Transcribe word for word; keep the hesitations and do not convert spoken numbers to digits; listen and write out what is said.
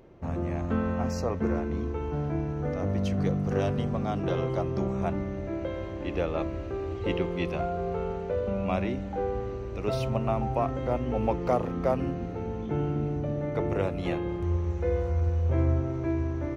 Hanya asal berani, tapi juga berani mengandalkan Tuhan di dalam hidup kita. Mari terus menampakkan, memekarkan keberanian